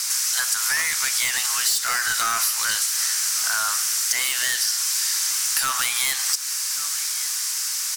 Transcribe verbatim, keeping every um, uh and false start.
at the very beginning, we started off with um, David coming in